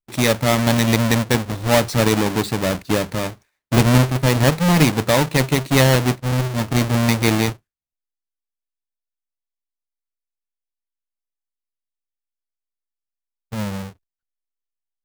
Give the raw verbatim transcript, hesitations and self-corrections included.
किया था, मैंने लिंक्डइन पे बहुत सारे लोगों से बात किया था। लिंक्डइन प्रोफाइल है तुम्हारी? बताओ क्या क्या किया है अभी तुमने नौकरी ढूंढने के लिए। हम्म